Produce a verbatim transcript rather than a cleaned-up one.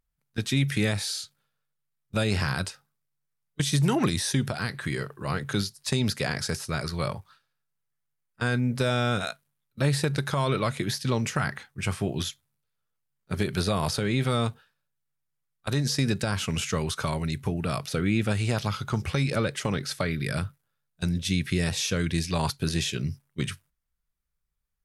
the G P S they had, which is normally super accurate, right? Because teams get access to that as well. And uh, they said the car looked like it was still on track, which I thought was a bit bizarre. So either, I didn't see the dash on Stroll's car when he pulled up. So either he had like a complete electronics failure and the G P S showed his last position, which